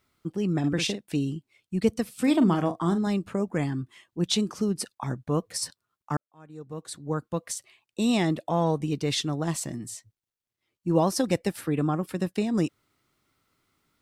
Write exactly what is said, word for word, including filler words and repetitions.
monthly membership fee, you get the Freedom Model online program, which includes our books, our audiobooks, workbooks, and all the additional lessons. You also get the Freedom Model for the family,